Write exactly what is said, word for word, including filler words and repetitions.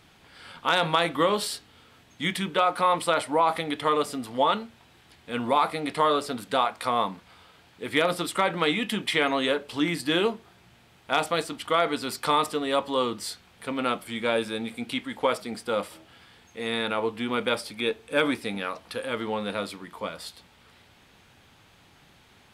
I am Mike Gross, YouTube dot com slash Rockin' Guitar Lessons one and Rockin' Guitar Lessons dot com. If you haven't subscribed to my YouTube channel yet, please do. Ask my subscribers, there's constantly uploads coming up for you guys, and you can keep requesting stuff. And I will do my best to get everything out to everyone that has a request.